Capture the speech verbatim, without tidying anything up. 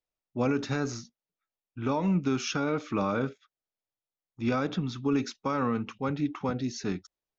While it has long the shelf life, the items will expire in twenty twenty-six.